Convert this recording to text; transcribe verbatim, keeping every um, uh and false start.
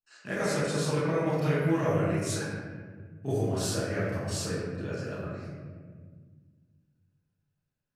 Ekassa jaksossa oli promoottori Kuronen itse puhumassa ja kertomassa juttuja siellä, niin